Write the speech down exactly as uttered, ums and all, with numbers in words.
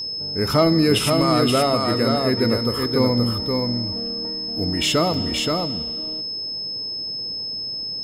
היכן יש מעלה בגן עדן התחתון, ומשם, משם,